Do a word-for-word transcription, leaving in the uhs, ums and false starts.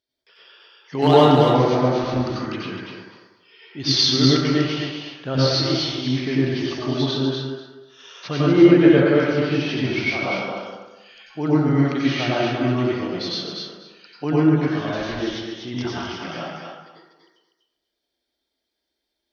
Johann Wolfgang von Goethe. Ist möglich, dass ich die für dich große von neben der göttlichen Stimme schreibe? Unmöglich scheint nur die Größe, unbegreiflich die Nachgabe.